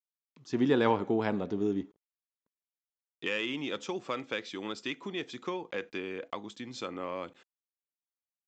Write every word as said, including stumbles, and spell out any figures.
Sevilla laver gode handler, det ved vi. Jeg er enig, og to fun facts, Jonas. Det er ikke kun i F C K, at uh, Augustinsson og